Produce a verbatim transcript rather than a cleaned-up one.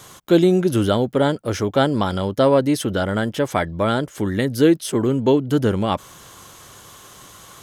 कलिंग झुजा उपरांत अशोकान मानवतावादी सुदारणांच्या फाटबळांत फुडलें जैत सोडून बौध्द धर्म आपणायलो.